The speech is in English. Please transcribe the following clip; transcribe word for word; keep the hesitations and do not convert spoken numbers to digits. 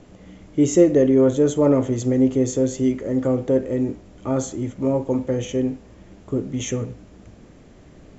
he said that it was just one of his many cases he encountered and asked if more compassion could be shown